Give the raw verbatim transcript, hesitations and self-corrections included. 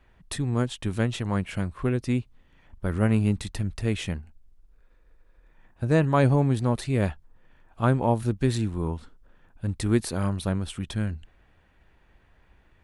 too much to venture my tranquility by running into temptation. And then my home is not here. I'm of the busy world, and to its arms I must return.